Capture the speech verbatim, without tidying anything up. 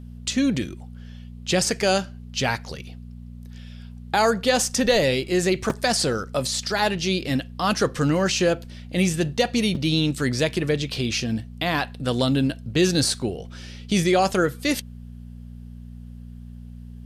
To Do, Jessica Jackley. Our guest today is a professor of strategy and entrepreneurship, and he's the Deputy Dean for Executive Education at the London Business School. He's the author of fifty